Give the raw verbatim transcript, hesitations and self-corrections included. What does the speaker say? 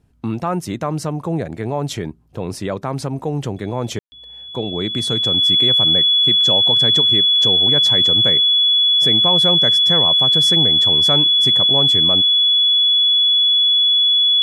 唔單止擔心工人嘅安全，同時又擔心公眾嘅安全。工會必須盡自己一份力，協助國際足協做好一切準備。承包商 Dexterra 發出聲明重申涉及安全問題。